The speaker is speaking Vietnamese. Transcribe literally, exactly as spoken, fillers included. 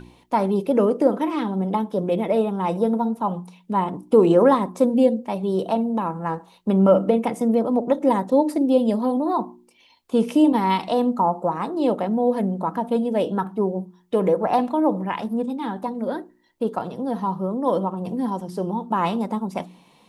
Tại vì cái đối tượng khách hàng mà mình đang kiểm đến ở đây đang là dân văn phòng và chủ yếu là sinh viên, tại vì em bảo là mình mở bên cạnh sinh viên với mục đích là thu hút sinh viên nhiều hơn đúng không? Thì khi mà em có quá nhiều cái mô hình quán cà phê như vậy, mặc dù chỗ để của em có rộng rãi như thế nào chăng nữa, thì có những người họ hướng nội hoặc là những người họ thật sự muốn học bài ấy, người ta cũng sẽ